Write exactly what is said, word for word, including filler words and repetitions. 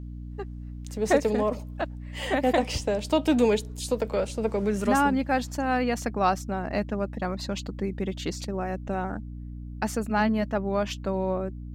Тебе с этим норм? Я так считаю. Что ты думаешь, что такое, что такое быть взрослым? Да, мне кажется, я согласна. Это вот прямо все, что ты перечислила. Это осознание того, что